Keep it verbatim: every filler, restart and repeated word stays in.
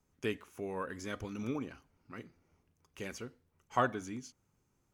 Take, for example, pneumonia, right? Cancer, heart disease,